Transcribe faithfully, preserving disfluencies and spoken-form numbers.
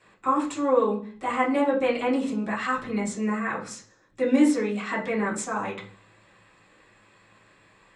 After all, there had never been anything but happiness in the house. The misery had been outside.